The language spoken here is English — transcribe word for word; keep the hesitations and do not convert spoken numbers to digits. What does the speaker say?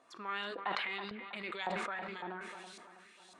Smiled at him in a gratified manner.